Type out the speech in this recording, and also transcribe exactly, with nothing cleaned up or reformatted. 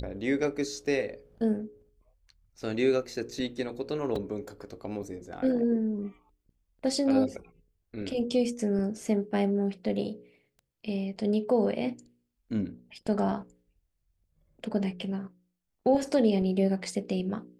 留学して、うん、その留学した地域のことの論文書くとかも全然ある。うんうん、私の研究室の先輩も一人、うん、えっと、にこ上、うん、人が、どこだっけな、オーストリアに留学してて今。